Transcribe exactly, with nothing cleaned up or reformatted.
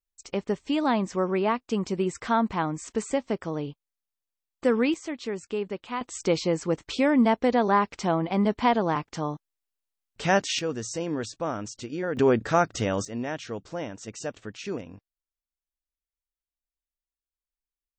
if the felines were reacting to these compounds specifically. The researchers gave the cats dishes with pure nepentolactone and nepentolactol. Cats show the same response to iridoid cocktails in natural plants except for chewing.